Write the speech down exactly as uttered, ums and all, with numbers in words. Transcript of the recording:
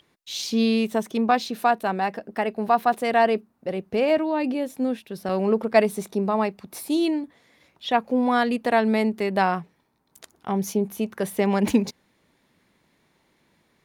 Și s-a schimbat și fața mea, ca care cumva fața era re reperul, I guess, nu știu, sau un lucru care se schimba mai puțin și acum, literalmente, da, am simțit că semăn din ce